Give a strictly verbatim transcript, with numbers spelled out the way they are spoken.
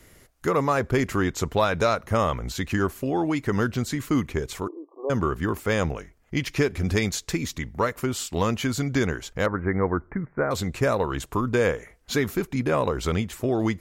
Go to my patriot supply dot com and secure four-week emergency food kits for each member of your family. Each kit contains tasty breakfasts, lunches, and dinners, averaging over two thousand calories per day. Save fifty dollars on each four-week